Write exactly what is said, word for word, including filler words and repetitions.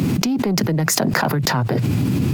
deep into the next uncovered topic.